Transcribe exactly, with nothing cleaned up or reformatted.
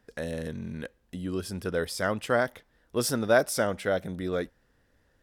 and you listen to their soundtrack, listen to that soundtrack and be like,